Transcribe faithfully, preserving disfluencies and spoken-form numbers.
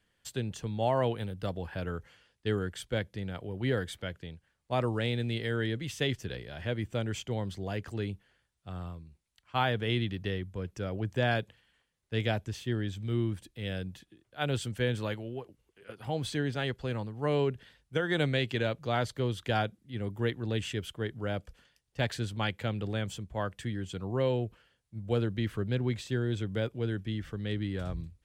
Then tomorrow in a doubleheader, they were expecting, uh, well, we are expecting a lot of rain in the area. Be safe today. Uh, heavy thunderstorms likely. Um, high of eighty today. But uh, with that, they got the series moved. And I know some fans are like, well, what, home series, now you're playing on the road. They're going to make it up. Glasgow's got, you know, great relationships, great rep. Texas might come to Lamson Park two years in a row, whether it be for a midweek series or be, whether it be for maybe um,